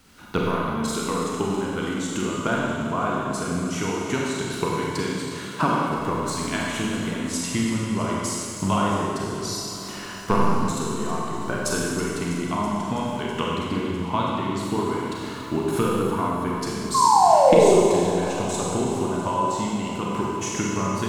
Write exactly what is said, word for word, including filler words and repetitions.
The Prime Minister urged both Nepalese to abandon violence and ensure justice for victims, however promising action against human rights violators. Prime Minister argued that celebrating the armed conflict or declaring holidays for it would further harm victims. He sought international support for Nepal's unique approach to transition.